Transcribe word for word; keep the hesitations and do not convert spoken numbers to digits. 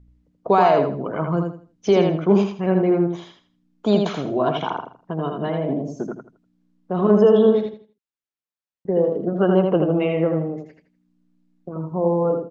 怪物，然后建筑，还有那个地图啊啥的，还蛮蛮有意思的。然后就是，对，日本那本子没扔，然后